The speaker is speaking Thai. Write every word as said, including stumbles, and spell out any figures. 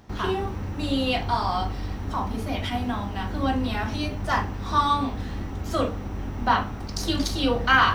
พี่มีเอ่อของพิเศษให้น้องนะคือวันนี้พี่จัดห้องสุดแบบคิวๆอ่ะ